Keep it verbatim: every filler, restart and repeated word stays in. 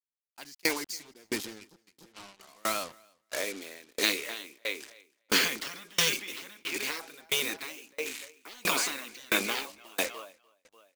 I just can't wait to see what that vision is. Bro. Hey, man. Hey, hey, hey. It happened to be that they, I ain't gonna say that good enough, but